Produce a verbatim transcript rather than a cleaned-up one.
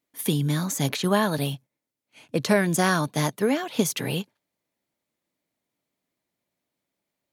female sexuality. It turns out that throughout history,